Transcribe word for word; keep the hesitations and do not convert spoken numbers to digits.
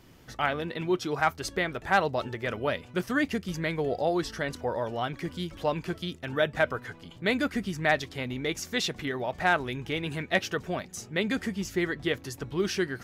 island in which you'll have to spam the paddle button to get away. The three cookies Mango will always transport are Lime Cookie, Plum Cookie, and Red Pepper Cookie. Mango Cookie's magic candy makes fish appear while paddling, gaining him extra points. Mango Cookie's favorite gift is the blue sugar